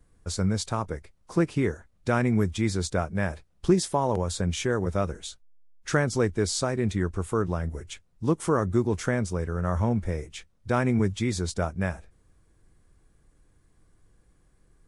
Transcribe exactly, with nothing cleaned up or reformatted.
on this topic, click here, dining with jesus dot net. Please follow us and share with others. Translate this site into your preferred language. Look for our Google Translator in our homepage, dining with jesus dot net.